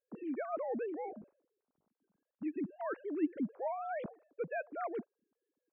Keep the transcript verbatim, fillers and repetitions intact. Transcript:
You can partially comply, but that's not what